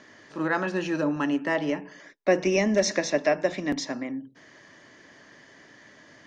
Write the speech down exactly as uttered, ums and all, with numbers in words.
Els programes d'ajuda humanitària patien d'escassetat de finançament.